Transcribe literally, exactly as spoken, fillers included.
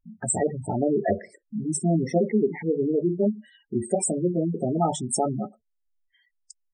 اساعدهم في اعمال الاكل. دي اسمها مشاركه، ودي حاجه جميله جدا وبتحسن جدا انت تعملها عشان تساعد بعض.